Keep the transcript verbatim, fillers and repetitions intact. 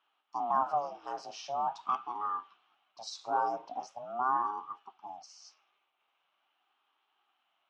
The novel has a short epilogue, described as the moral of the piece.